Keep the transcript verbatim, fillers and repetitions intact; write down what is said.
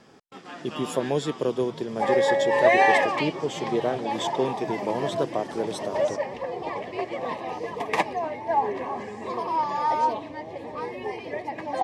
I più famosi prodotti e le maggiori società di questo tipo subiranno gli sconti dei bonus da parte dello Stato.